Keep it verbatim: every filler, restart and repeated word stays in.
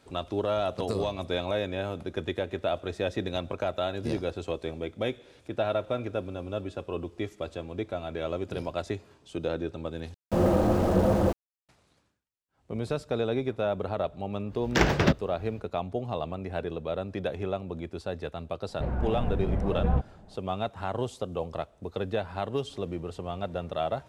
natura atau Betul. uang atau yang lain ya. Ketika kita apresiasi dengan perkataan itu ya. juga sesuatu yang baik-baik. Kita harapkan kita benar-benar bisa produktif pasca mudik. Kang Ade Alawi, terima kasih sudah hadir di tempat ini. Pemirsa, sekali lagi kita berharap momentum silaturahim ke kampung halaman di hari Lebaran tidak hilang begitu saja tanpa kesan. Pulang dari liburan, semangat harus terdongkrak, bekerja harus lebih bersemangat dan terarah,